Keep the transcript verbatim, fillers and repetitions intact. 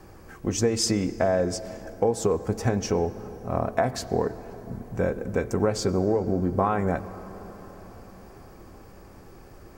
which they see as also a potential uh, export, that, that the rest of the world will be buying that